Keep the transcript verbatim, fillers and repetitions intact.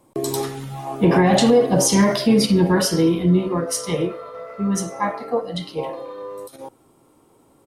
A graduate of Syracuse University in New York State, he was a practical educator.